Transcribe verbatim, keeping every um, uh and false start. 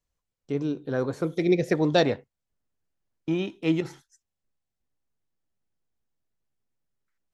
que es el- la educación técnica secundaria. Y ellos,